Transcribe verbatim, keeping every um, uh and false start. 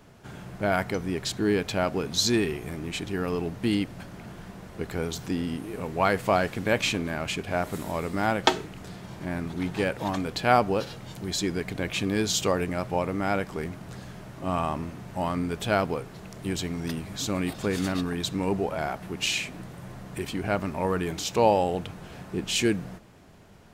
back of the Xperia Tablet Z, and you should hear a little beep because the uh, Wi-Fi connection now should happen automatically. And we get on the tablet, we see the connection is starting up automatically um, on the tablet using the Sony Play Memories mobile app, which if you haven't already installed, it should